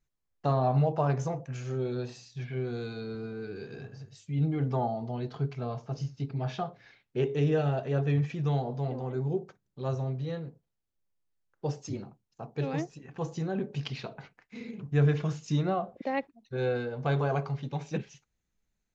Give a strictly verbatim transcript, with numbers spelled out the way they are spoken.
T'as- moi, par exemple, je, je suis nul dans, dans les trucs, là, statistiques, machin. Et et il y, a- il y avait une fille dans, dans, dans le Ouais. groupe, la Zambienne, Faustina. Elle s'appelle Ouais. Fausti- Faustina le Pikisha. Il y avait Faustina, D'accord. euh, bye bye à la confidentialité.